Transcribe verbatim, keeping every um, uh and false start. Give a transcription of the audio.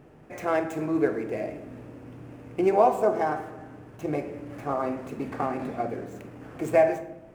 time to move every day. And you also have to make time to be kind to others, because that is